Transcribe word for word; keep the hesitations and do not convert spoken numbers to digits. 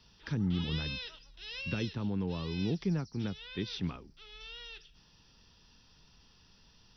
間にもなり、抱いた者は動けなくなってしまう。